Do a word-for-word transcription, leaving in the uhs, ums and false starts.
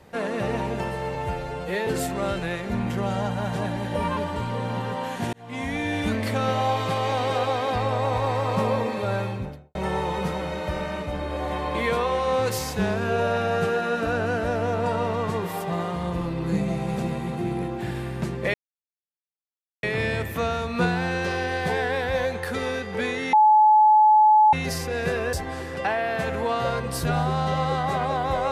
Is running dry. You come and pour yourself on me. If a man could be said at one time.